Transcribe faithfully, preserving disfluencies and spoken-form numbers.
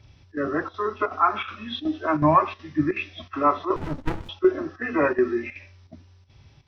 Er wechselte anschließend erneut die Gewichtsklasse und boxte im Federgewicht.